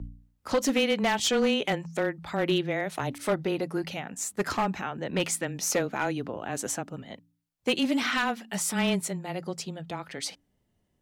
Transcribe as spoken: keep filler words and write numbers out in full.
Cultivated naturally and third-party verified for beta-glucans, the compound that makes them so valuable as a supplement. They even have a science and medical team of doctors